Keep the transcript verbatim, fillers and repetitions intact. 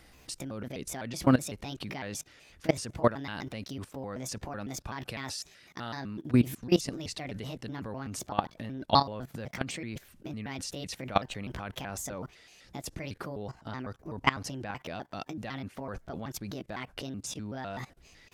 to motivate. So I just want to say thank you guys for the support on that, and thank you for the support on this podcast. Um, we've recently started to hit the number one spot in all of the country in the United States for dog training podcasts, so that's pretty cool. Um, we're, we're bouncing back up, uh, down and forth, but once we get back into uh,